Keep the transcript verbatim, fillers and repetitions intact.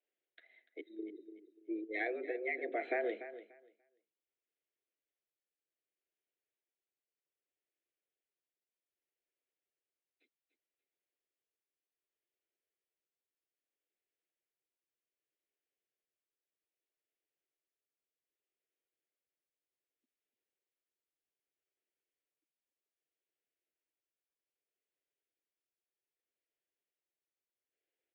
Y, y algo tenía que pasarle.